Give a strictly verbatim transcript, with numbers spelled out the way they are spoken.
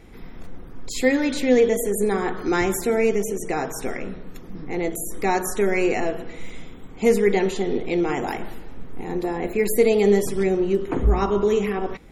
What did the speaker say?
Truly, truly, this is not my story. This is God's story. And it's God's story of his redemption in my life. And uh, if you're sitting in this room, you probably have a